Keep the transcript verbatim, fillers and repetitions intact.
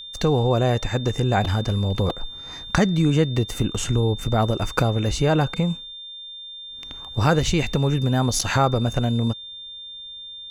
وهو لا يتحدث إلا عن هذا الموضوع. قد يجدد في الأسلوب في بعض الأفكار والأشياء، لكن وهذا شيء حتى موجود من أيام الصحابة مثلا، أنه